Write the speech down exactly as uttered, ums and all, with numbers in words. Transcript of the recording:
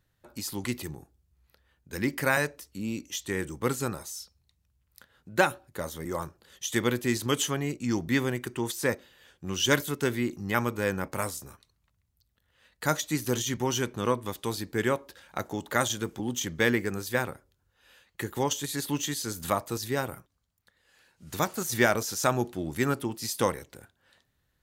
и слугите му. Дали краят и ще е добър за нас? Да, казва Йоан, ще бъдете измъчвани и убивани като овце, но жертвата ви няма да е напразна. Как ще издържи Божият народ в този период, ако откаже да получи белега на звяра? Какво ще се случи с двата звяра? Двата звяра са само половината от историята.